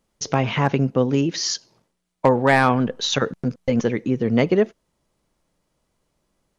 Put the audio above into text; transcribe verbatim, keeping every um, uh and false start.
by having beliefs around certain things that are either negative